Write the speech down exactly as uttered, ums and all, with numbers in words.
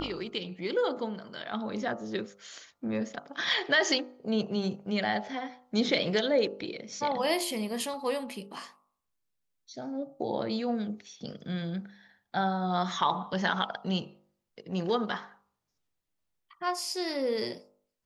有一点娱乐功能的，然后我一下子就没有想到。那行，你你你来猜，你选一个类别那我先。也选一个生活用品吧。生活用品，嗯，呃，好，我想好了，你你问吧。它是